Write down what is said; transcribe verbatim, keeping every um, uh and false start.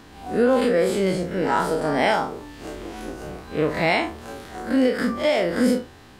이렇게 외치는 신분이 나왔었잖아요. 이렇게. 근데 그때 그